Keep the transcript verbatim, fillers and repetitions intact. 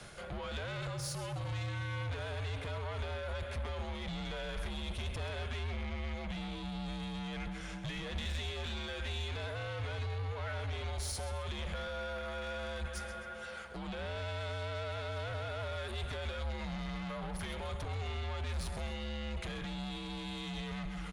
ولا أصغر من ذلك ولا أكبر إلا في كتاب مبين ليجزي الذين آمنوا وعملوا الصالحات أولئك لهم مغفرة ورزق كريم.